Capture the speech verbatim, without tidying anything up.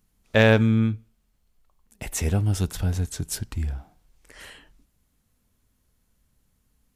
Ähm, erzähl doch mal so zwei Sätze zu dir.